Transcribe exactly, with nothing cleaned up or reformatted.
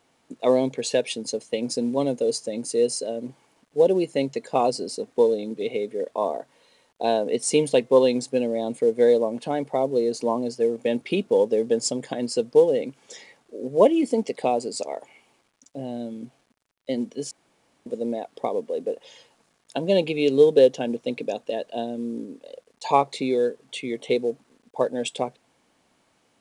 our own perceptions of things, and one of those things is, um, what do we think the causes of bullying behavior are? Uh, it seems like bullying's been around for a very long time, probably as long as there have been people, there have been some kinds of bullying. What do you think the causes are? Um, and this is over the map probably, but I'm going to give you a little bit of time to think about that. Um, talk to your to your table partners, talk